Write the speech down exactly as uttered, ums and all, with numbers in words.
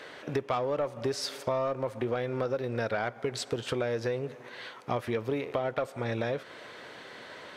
The power of this form of Divine Mother in a rapid spiritualizing of every part of my life.